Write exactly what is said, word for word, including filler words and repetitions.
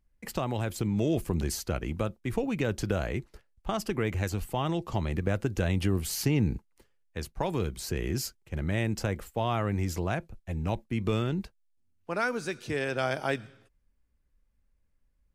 Next time we'll have some more from this study, but before we go today, Pastor Greg has a final comment about the danger of sin. As Proverbs says, can a man take fire in his lap and not be burned? When I was a kid, I... I